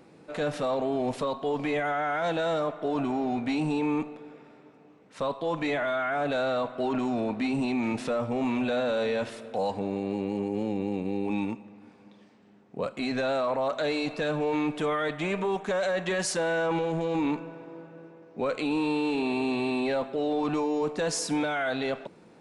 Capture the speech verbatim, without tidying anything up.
كفروا فطبع على قلوبهم فطبع على قلوبهم فهم لا يفقهون وإذا رأيتهم تعجبك أجسامهم وإن يقولوا تسمع لقولهم